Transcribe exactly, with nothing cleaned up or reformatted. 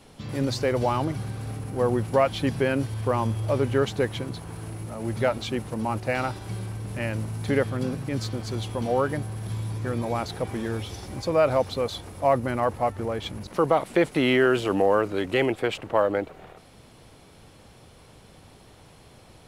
in the state of Wyoming, where we've brought sheep in from other jurisdictions. Uh, we've gotten sheep from Montana and two different instances from Oregon here in the last couple of years. And so that helps us augment our populations. For about fifty years or more, the Game and Fish Department